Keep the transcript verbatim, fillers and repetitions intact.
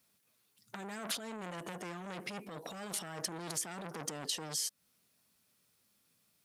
are now claiming that they're the only people qualified to lead us out of the ditches.